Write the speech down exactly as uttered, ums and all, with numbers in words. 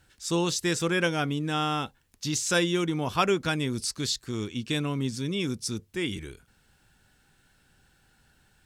そうしてそれらがみんな実際よりもはるかに美しく池の水に映っている。